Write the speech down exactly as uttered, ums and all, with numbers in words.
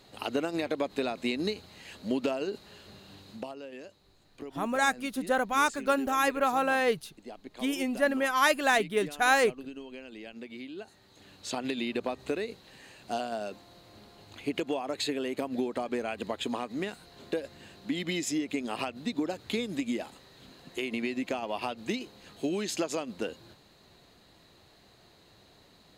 අද නම් යටපත් වෙලා තියෙන්නේ මුදල් බලය। हमरा किछ जरबाक गंध आबि रहल अछि कि इंजन में आग लागि गेल छै। दिनो ගැන ලියන්න ගිහිල්ලා සන්නේ ලීඩ පත්තරේ හිටපු ආරක්ෂක ලේකම් ගෝඨාභය රාජපක්ෂ මහත්මයාට බී බී සී එකෙන් අහද්දි ගොඩක් කේන්ති ගියා। ඒ නිවේදිකාව අහද්දි who is ලසන්ත